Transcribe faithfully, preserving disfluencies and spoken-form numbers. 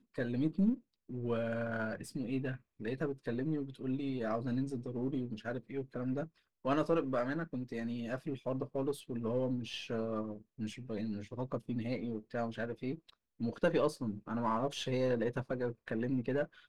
كلمتني، واسمه ايه ده، لقيتها بتكلمني وبتقول لي عاوزة ننزل ضروري ومش عارف ايه والكلام ده. وانا طارق بأمانة كنت يعني قافل الحوار ده خالص، واللي هو مش مش ب- يعني مش بفكر فيه نهائي وبتاع ومش عارف ايه. مختفي اصلا، انا ما اعرفش، هي لقيتها فجأة بتكلمني كده.